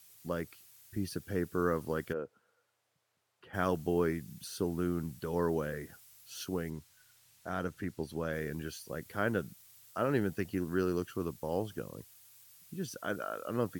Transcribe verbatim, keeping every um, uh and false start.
like piece of paper of like a cowboy saloon doorway swing out of people's way and just like kind of, I don't even think he really looks where the ball's going. He just, I, I don't know if he